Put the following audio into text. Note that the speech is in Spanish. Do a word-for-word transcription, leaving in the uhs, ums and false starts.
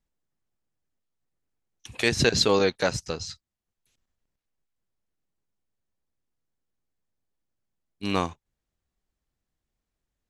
¿Qué es eso de castas? No.